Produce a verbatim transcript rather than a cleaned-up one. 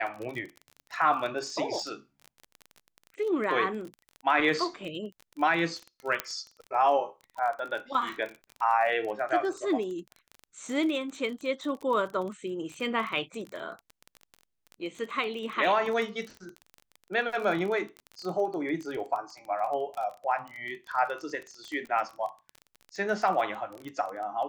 两母女，他们的姓氏、哦、竟然 Myers OK Myers Briggs， 然后啊等等 T 跟 I， 我想想这个是你十年前接触过的东西，你现在还记得，也是太厉害了。没有啊，因为一直没有没有没有，因为之后都有一直有翻新嘛，然后呃关于他的这些资讯啊什么，现在上网也很容易找呀，然后